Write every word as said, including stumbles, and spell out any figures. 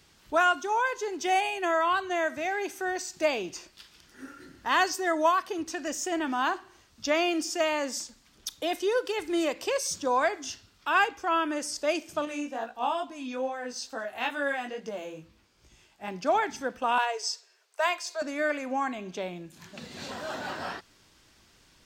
Well, George and Jane are on their very first date. As they're walking to the cinema, Jane says, "If you give me a kiss, George, I promise faithfully that I'll be yours forever and a day." And George replies, "Thanks for the early warning, Jane."